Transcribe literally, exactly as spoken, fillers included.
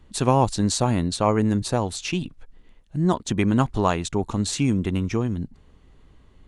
of art and science are in themselves cheap, and not to be monopolized or consumed in enjoyment.